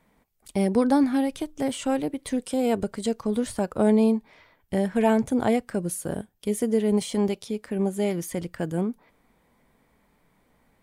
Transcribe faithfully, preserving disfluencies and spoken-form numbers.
E, buradan hareketle şöyle bir Türkiye'ye bakacak olursak, örneğin e, Hrant'ın ayakkabısı, Gezi direnişindeki kırmızı elbiseli kadın,